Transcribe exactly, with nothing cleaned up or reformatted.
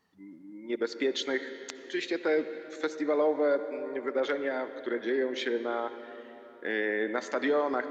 niebezpiecznych. Oczywiście te festiwalowe wydarzenia, które dzieją się na, na stadionach,